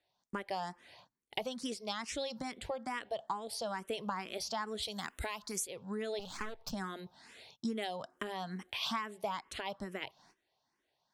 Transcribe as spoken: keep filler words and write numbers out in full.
like a, I think he's naturally bent toward that, but also I think by establishing that practice, it really helped him, you know, um, have that type of act.